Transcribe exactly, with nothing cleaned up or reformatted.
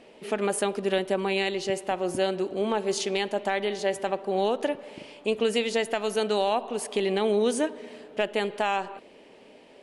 Informação que durante a manhã ele já estava usando uma vestimenta, à tarde ele já estava com outra, inclusive já estava usando óculos que ele não usa para tentar